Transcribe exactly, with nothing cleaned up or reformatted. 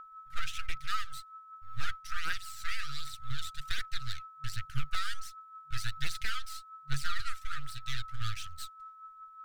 Question becomes, what drives sales most effectively? Is it coupons? Is it discounts? Is there other forms of deal promotions?